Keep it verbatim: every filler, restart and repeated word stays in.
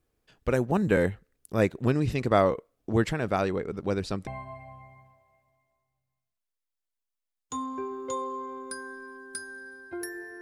But I wonder, like, when we think about, we're trying to evaluate whether something...